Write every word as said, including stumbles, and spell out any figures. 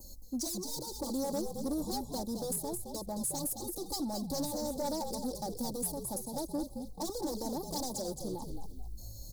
ଜାନୁଆରୀ କୋଡ଼ିଏରେ ଗୃହ ପରିବେଶ ଏବଂ ସାଂସ୍କୃତିକ ମନ୍ତ୍ରଣାଳୟ ଦ୍ୱାରା ଏହି ଅଧ୍ୟାଦେଶ ଖସଡ଼ାକୁ ଅନୁମୋଦନ କରାଯାଇଥିଲା।